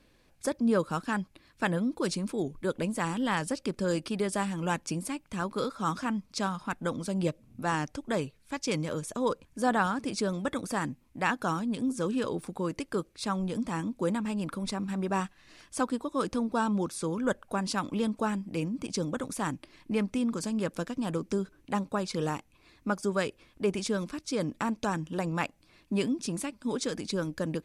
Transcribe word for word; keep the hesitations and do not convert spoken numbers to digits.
Rất nhiều khó khăn, phản ứng của chính phủ được đánh giá là rất kịp thời khi đưa ra hàng loạt chính sách tháo gỡ khó khăn cho hoạt động doanh nghiệp và thúc đẩy phát triển nhà ở xã hội. Do đó, thị trường bất động sản đã có những dấu hiệu phục hồi tích cực trong những tháng cuối năm hai nghìn không trăm hai mươi ba. Sau khi Quốc hội thông qua một số luật quan trọng liên quan đến thị trường bất động sản, niềm tin của doanh nghiệp và các nhà đầu tư đang quay trở lại. Mặc dù vậy, để thị trường phát triển an toàn, lành mạnh, những chính sách hỗ trợ thị trường cần được